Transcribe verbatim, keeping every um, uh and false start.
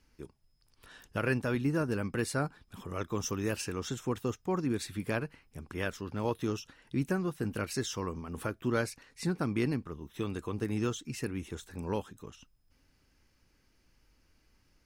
La rentabilidad de la empresa mejoró al consolidarse los esfuerzos por diversificar y ampliar sus negocios, evitando centrarse solo en manufacturas, sino también en producción de contenidos y servicios tecnológicos.